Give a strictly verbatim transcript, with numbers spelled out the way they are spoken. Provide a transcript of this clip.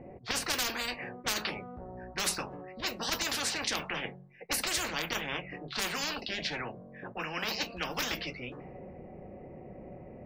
जिसका नाम है पैकिंग। दोस्तों ये बहुत ही इंटरेस्टिंग चैप्टर है। इसके जो राइटर हैं जेरोम के जेरोम, उन्होंने एक नॉवल लिखी थी